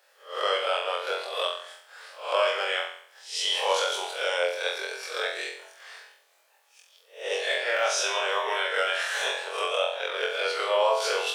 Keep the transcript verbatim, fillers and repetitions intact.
pöytään noiden tota, Raimen ja Siivoisen suhteen, että et, et, jotenkin heräsi semmonen jonkunnäköinen, tota, että pitäisikö olla lapseus